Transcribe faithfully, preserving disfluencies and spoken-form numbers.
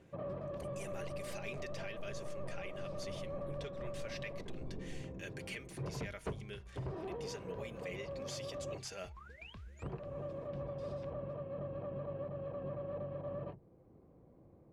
Ehemalige Feinde teilweise von Kain haben sich im Untergrund versteckt und äh, bekämpfen die Seraphime. Und in dieser neuen Welt muss sich jetzt unser...